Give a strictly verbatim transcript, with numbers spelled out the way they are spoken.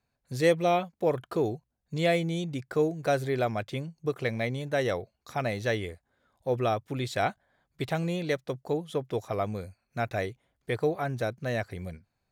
जेब्ला पर्टखौ न्यायनि दिगखौ गाज्रि लामाथिं बोख्लेंनायनि दायआव खानाय जायो अब्ला पुलिसआ बिथांनि लेपटपखौ जब्द' खालामो नाथाय बेखौ आनजाद नायाखैमोन।